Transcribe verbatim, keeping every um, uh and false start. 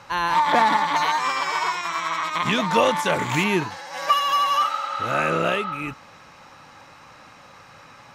You goats are weird. I like it.